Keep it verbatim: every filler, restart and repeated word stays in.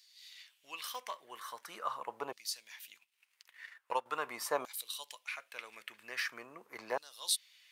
والخطأ والخطيئة ربنا بيسامح فيهم، ربنا بيسامح في الخطأ حتى لو ما تبناش منه، اللي أنا غصب